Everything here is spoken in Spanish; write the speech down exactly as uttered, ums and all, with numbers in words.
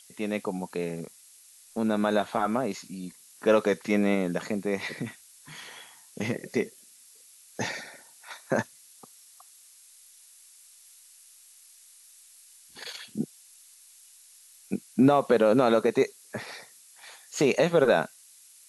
tiene como que una mala fama y, y creo que tiene la gente... eh, ti- no, pero no, lo que te... Sí, es verdad.